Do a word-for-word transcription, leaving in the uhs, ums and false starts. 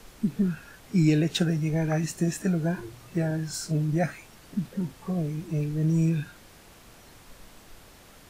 Uh-huh. Y el hecho de llegar a este, este lugar ya es un viaje. Uh-huh. Y, y venir